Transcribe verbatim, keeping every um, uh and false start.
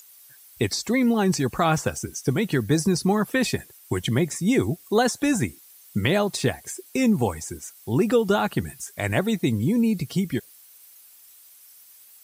It streamlines your processes to make your business more efficient, which makes you less busy. Mail checks, invoices, legal documents, and everything you need to keep your